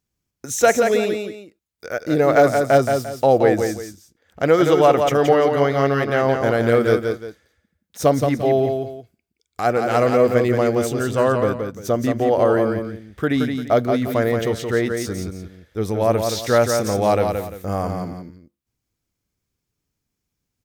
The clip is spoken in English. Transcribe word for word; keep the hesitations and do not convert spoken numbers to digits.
Secondly, uh, you know, as, as, as, as always, always, I know there's, I know a, lot there's a lot of turmoil going on right now, now and I know that, that, that some people, I don't, I don't know if any of my listeners are, but, but some people are in pretty, pretty ugly financial straits, and there's a lot of stress and a lot of um,